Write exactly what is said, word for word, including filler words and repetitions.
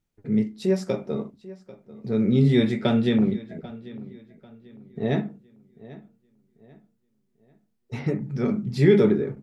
めっちゃ安かったの。そのにじゅうよじかんジムみたいな。ええどじゅうドルだよ。